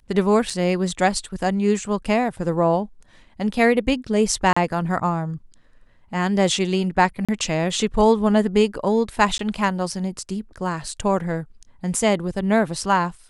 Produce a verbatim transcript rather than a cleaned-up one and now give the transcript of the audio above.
The divorcee was dressed with unusual care for the role, and carried a big lace bag on her arm. And as she leaned back in her chair, she pulled one of the big old-fashioned candles in its deep glass toward her, and said with a nervous laugh,